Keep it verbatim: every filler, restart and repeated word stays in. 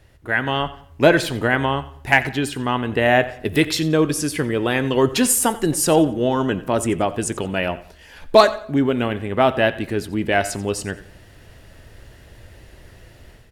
Grandma, letters from grandma, packages from mom and dad, eviction notices from your landlord, just something so warm and fuzzy about physical mail. But we wouldn't know anything about that because we've asked some listener